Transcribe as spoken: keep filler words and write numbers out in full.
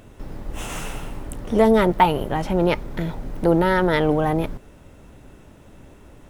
เรื่องงานแต่งอีกแล้วใช่ไหมเนี่ยอ่ะดูหน้ามารู้แล้วเนี่ย